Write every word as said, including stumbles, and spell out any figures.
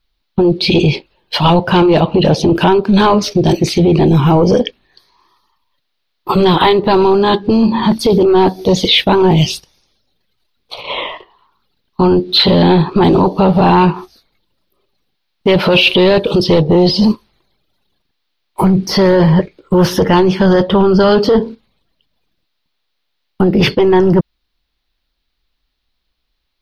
Und die Frau kam ja auch wieder aus dem Krankenhaus und dann ist sie wieder nach Hause. Und nach ein paar Monaten hat sie gemerkt, dass sie schwanger ist. Und äh, mein Opa war sehr verstört und sehr böse und äh, wusste gar nicht, was er tun sollte. Und ich bin dann